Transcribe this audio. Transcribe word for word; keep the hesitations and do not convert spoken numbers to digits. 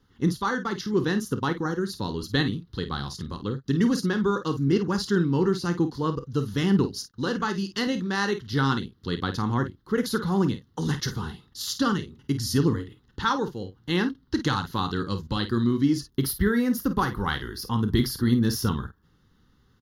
Inspired by true events, The Bike Riders follows Benny, played by Austin Butler, the newest member of Midwestern motorcycle club The Vandals, led by the enigmatic Johnny, played by Tom Hardy. Critics are calling it electrifying, stunning, exhilarating, powerful, and the godfather of biker movies. Experience The Bike Riders on the big screen this summer.